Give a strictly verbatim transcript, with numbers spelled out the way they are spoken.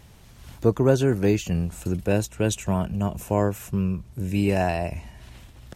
Book a reservation for the best restaurant not far from V I